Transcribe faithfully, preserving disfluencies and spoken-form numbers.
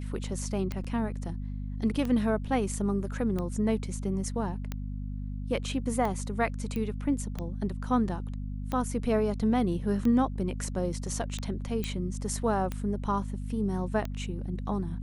which has stained her character, and given her a place among the criminals noticed in this work. Yet she possessed a rectitude of principle and of conduct far superior to many who have not been exposed to such temptations to swerve from the path of female virtue and honour.